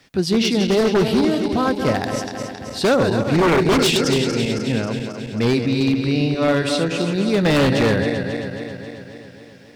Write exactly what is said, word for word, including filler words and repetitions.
position available here in the podcast. So if you are interested in, you know, maybe being our social media manager,